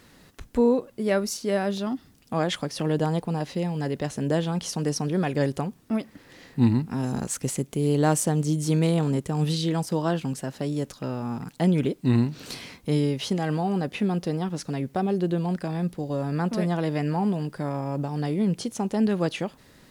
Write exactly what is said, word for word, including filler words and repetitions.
Pau, il y a aussi Agen. Ouais, je crois que sur le dernier qu'on a fait, on a des personnes d'Agen qui sont descendues malgré le temps. Oui. Mmh. Euh, parce que c'était là, samedi dix mai, on était en vigilance orage, donc ça a failli être euh, annulé. Mmh. Et finalement, on a pu maintenir, parce qu'on a eu pas mal de demandes quand même pour euh, maintenir ouais. l'événement. Donc, euh, bah, on a eu une petite centaine de voitures.